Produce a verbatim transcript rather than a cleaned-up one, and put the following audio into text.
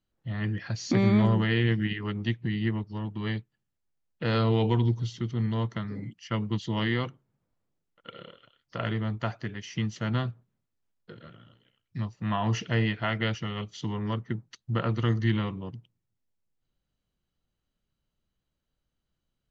يعني بيحسسك إن هو امم. إيه بيوديك ويجيبك برضه إيه. آه، هو برضه قصته إن هو كان شاب صغير، آه، تقريبا تحت العشرين سنة. آه، ما معهوش أي حاجة، شغال في سوبر ماركت، بقى دراج ديلر برضه.